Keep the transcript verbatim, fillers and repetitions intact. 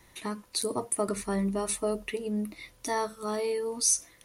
Clark zu Opfer gefallen war, folgte ihm Dareios.